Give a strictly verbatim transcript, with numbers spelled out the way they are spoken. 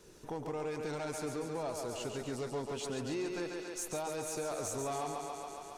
Закон про реінтеграцію Донбасу. Якщо такий закон почне діяти, станеться злам